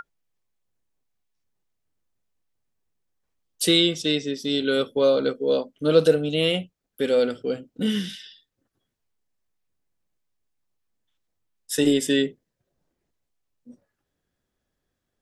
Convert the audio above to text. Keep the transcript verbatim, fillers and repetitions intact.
Sí, sí, sí, sí, lo he jugado, lo he jugado. No lo terminé, pero lo jugué. Sí, sí.